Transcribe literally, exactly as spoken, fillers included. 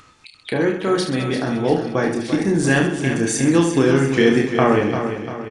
Characters may be unlocked by defeating them in the single-player Jaded Arena.